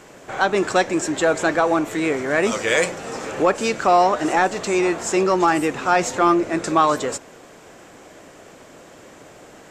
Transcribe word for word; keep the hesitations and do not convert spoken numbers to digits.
I've been collecting some jokes, and I got one for you. You ready? Okay. What do you call an agitated, single-minded, high-strung entomologist?